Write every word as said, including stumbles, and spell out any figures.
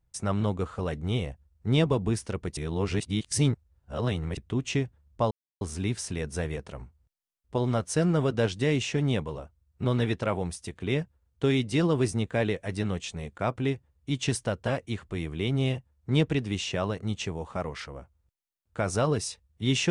намного холоднее, небо быстро потеяло жестицинь, лэньмы тучи ползли вслед за ветром. Полноценного дождя еще не было, но на ветровом стекле то и дело возникали одиночные капли, и частота их появления не предвещала ничего хорошего. Казалось, еще